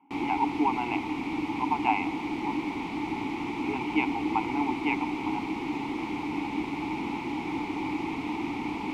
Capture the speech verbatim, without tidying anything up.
แต่ก็กลัวนั่นแหละก็เข้าใจเรื่องเครียดของมันไม่ต้องมาเครียดกับผมนะ